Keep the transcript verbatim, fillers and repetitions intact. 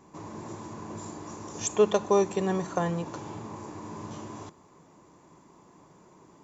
что такое киномеханик